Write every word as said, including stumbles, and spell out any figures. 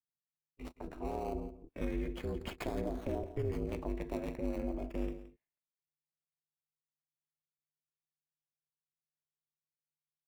Instagram, euh, YouTube, tout ça, il va faire une journée complète avec euh, la batterie.